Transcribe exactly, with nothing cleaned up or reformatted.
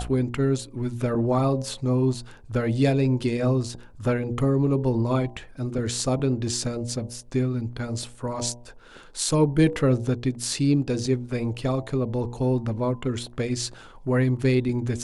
winters with their wild snows, their yelling gales, their interminable night, and their sudden descents of still intense frost, so bitter that it seemed as if the incalculable cold of outer space were invading the